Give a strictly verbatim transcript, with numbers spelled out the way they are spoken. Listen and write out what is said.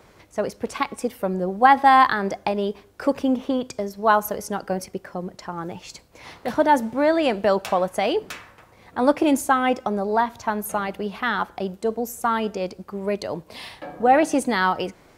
So it's protected from the weather and any cooking heat as well, so it's not going to become tarnished. The hood has brilliant build quality. And looking inside, on the left-hand side, we have a double-sided griddle. Where it is now, it's